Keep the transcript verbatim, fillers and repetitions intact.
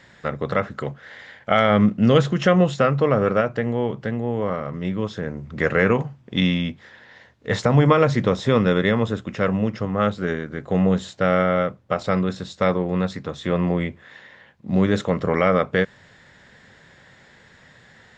narcotráfico. Am, no escuchamos tanto, la verdad. Tengo, tengo amigos en Guerrero y está muy mala situación. Deberíamos escuchar mucho más de, de cómo está pasando ese estado, una situación muy, muy descontrolada.